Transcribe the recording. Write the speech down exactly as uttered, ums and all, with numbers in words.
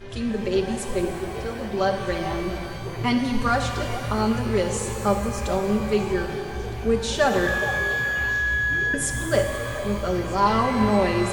The baby's finger till the blood ran, and he brushed it on the wrist of the stone figure, which shuddered. It split with a loud noise